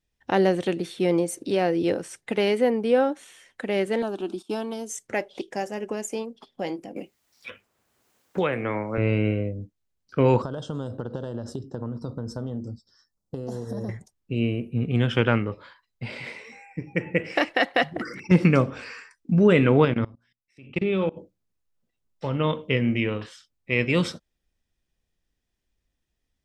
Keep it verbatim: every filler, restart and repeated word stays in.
a las religiones y a Dios. ¿Crees en Dios? ¿Crees en las religiones? ¿Practicas algo así? Cuéntame. Bueno, eh, ojalá yo me despertara de la siesta con estos pensamientos eh, y, y- y no llorando. No, bueno, bueno, si creo o no en Dios. Eh, Dios